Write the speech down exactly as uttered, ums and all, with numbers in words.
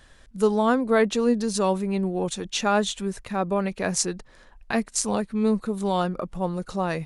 The lime, gradually dissolving in water charged with carbonic acid, acts like milk of lime upon the clay.